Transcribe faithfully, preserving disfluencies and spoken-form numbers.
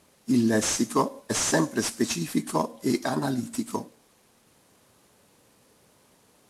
Il lessico è sempre specifico e analitico.